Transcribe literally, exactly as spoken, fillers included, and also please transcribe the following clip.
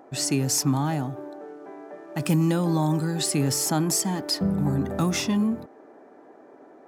see a smile. I can no longer see a sunset or an ocean